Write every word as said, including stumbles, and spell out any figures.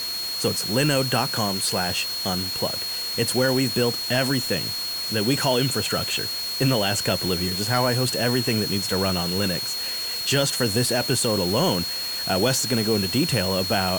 So it's linode.com slash unplug. It's where we've built everything that we call infrastructure in the last couple of years. It's how I host everything that needs to run on Linux. Just for this episode alone, uh, Wes is going to go into detail about